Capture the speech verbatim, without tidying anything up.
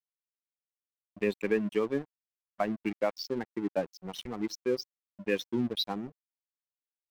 Des de ben jove va implicar-se en activitats nacionalistes des d'un vessant